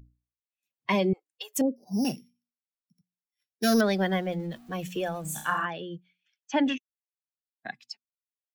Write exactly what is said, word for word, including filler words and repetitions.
And it's okay. Normally when I'm in my feels, I tend to perfect.